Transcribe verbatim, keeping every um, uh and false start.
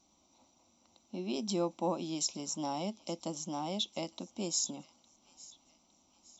видео по если знает это знаешь эту песню